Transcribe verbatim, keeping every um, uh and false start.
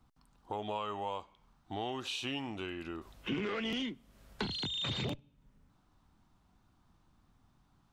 お前はもう死んでいる。何？